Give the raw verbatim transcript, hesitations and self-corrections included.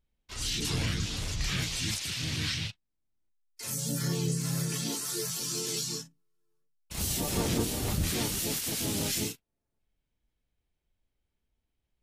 Technology.